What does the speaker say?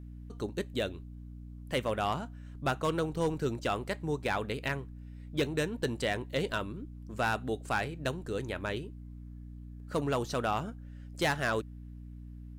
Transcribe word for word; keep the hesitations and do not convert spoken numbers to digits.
cũng ít dần. Thay vào đó, bà con nông thôn thường chọn cách mua gạo để ăn, dẫn đến tình trạng ế ẩm và buộc phải đóng cửa nhà máy. Không lâu sau đó, cha Hào